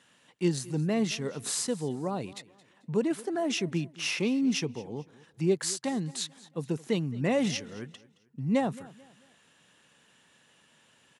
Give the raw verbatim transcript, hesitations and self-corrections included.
is the measure of civil right. But if the measure be changeable, the extent of the thing measured never